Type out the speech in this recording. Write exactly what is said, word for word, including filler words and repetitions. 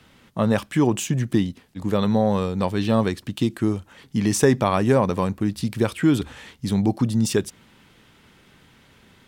un air pur au-dessus du pays. Le gouvernement euh, norvégien va expliquer qu'il essaye par ailleurs d'avoir une politique vertueuse. Ils ont beaucoup d'initiatives.